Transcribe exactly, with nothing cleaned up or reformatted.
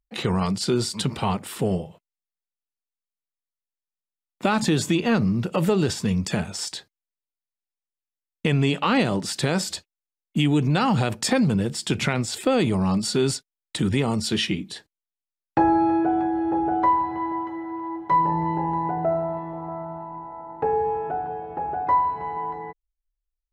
your answers to part four. That is the end of the listening test. In the I E L T S test, you would now have ten minutes to transfer your answers to the answer sheet.